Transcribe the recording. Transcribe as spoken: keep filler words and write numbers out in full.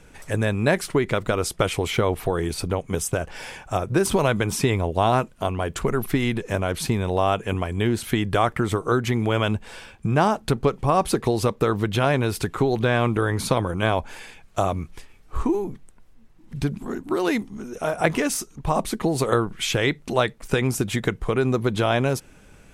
And then next week, I've got a special show for you, so don't miss that. Uh, this one I've been seeing a lot on my Twitter feed, and I've seen it a lot in my news feed. Doctors are urging women not to put popsicles up their vaginas to cool down during summer. Now, um, who did really, I guess popsicles are shaped like things that you could put in the vaginas.